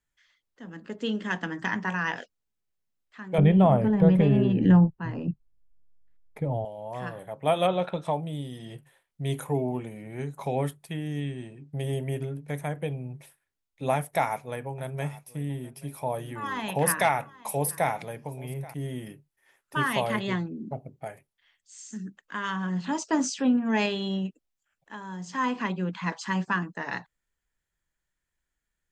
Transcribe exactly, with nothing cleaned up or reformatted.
แต่มันก็จริงค่ะแต่มันก็อันตรายทางก็นิดหน่อยนิดนึงก็เลยไม่ได้ก็คือลงไปคืออ๋อครับค่ะแล้วแล้วแล้วคือเขามีมีครูหรือโค้ชที่มีมีคล้ายๆเป็นไลฟ์การ์ดอะไรพวกนั้นไหมที่ที่คอยอยู่ไม่โค้ชค่ะการ์ดโค้ชการ์ดอะไรพวกนี้ที่ที่ไม่คอยดูค่ะอย่างความปลอดภัยสอ่าถ้าเป็นสตริงเรย์เอ่อใช่ค่ะอยู่แถบชายฝั่งแต่